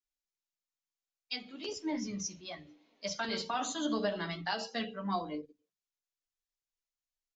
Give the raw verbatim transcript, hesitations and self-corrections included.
El turisme és incipient, es fan esforços governamentals per promoure'l.